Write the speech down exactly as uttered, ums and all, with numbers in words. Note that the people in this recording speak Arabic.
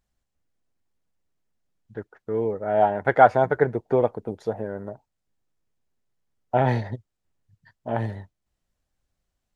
دكتور، آه، يعني فاكر عشان أنا فاكر دكتورة كنت بتصحي منها. أيوة. أيوة.